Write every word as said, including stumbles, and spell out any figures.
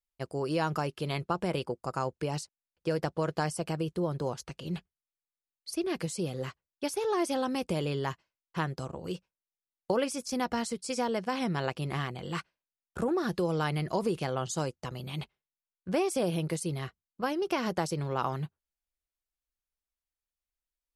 Joku iankaikkinen paperikukkakauppias, joita portaissa kävi tuon tuostakin. Sinäkö siellä? Ja sellaisella metelillä, hän torui. Olisit sinä päässyt sisälle vähemmälläkin äänellä. Rumaa tuollainen ovikellon soittaminen. V C-henkö sinä, vai mikä hätä sinulla on?